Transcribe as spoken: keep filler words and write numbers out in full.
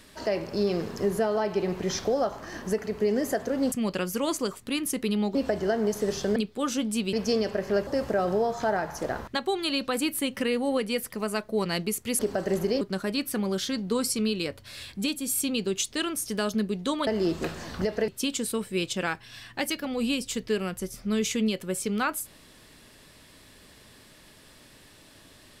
И за лагерем при школах закреплены сотрудники. Смотра взрослых в принципе не могут. И по делам несовершеннолетних не позже девяти. Ведение профилактики правового характера. Напомнили и позиции краевого детского закона. Без присмотра подразделений будут находиться малыши до семи лет. Дети с семи до четырнадцати должны быть дома для пяти часов вечера. А те, кому есть четырнадцать, но еще нет восемнадцати,